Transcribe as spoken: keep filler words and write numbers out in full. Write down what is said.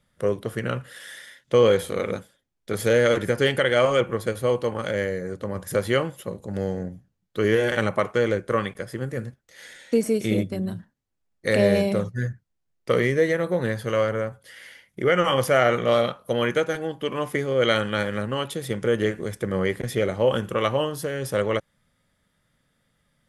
producto final, todo eso, ¿verdad? Entonces, ahorita estoy encargado del proceso de, automa- eh, de automatización, so, como estoy de- en la parte de electrónica, ¿sí me entiendes? Sí, sí, sí, Y entiendo. eh, Que entonces, estoy de lleno con eso, la verdad. Y bueno, o sea, lo- como ahorita tengo un turno fijo de la, en la, en las noches, siempre llego, este, me voy que si a las, o- entro a las once salgo a las